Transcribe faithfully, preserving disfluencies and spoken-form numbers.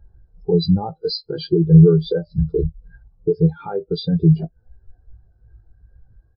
was not especially diverse ethnically, with a high percentage